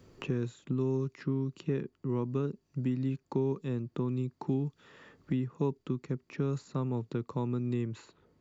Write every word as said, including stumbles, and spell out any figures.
as Loh Choo Kiat Robert Billy Koh and Tony Khoo we hope to capture some of the common names